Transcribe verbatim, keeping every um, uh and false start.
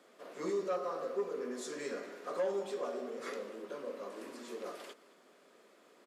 ရိုးရိုးသားသားနဲ့ပုံမှန်နဲ့ဆွေးနွေးတာအကောင်းဆုံးဖြစ်ပါလိမ့်မယ်ဆိုတော့ဒီတတ်တော်ကာဘူးဦးစီးချုပ်က